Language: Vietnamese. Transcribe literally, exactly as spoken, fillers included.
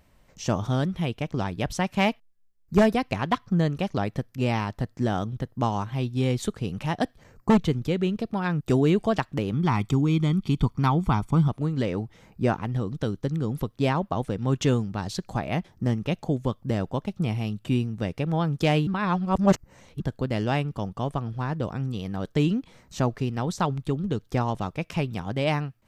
sọ hến hay các loại giáp xác khác. Do giá cả đắt nên các loại thịt gà, thịt lợn, thịt bò hay dê xuất hiện khá ít. Quy trình chế biến các món ăn chủ yếu có đặc điểm là chú ý đến kỹ thuật nấu và phối hợp nguyên liệu. Do ảnh hưởng từ tín ngưỡng Phật giáo, bảo vệ môi trường và sức khỏe nên các khu vực đều có các nhà hàng chuyên về các món ăn chay. Thịt của Đài Loan còn có văn hóa đồ ăn nhẹ nổi tiếng. Sau khi nấu xong chúng được cho vào các khay nhỏ để ăn.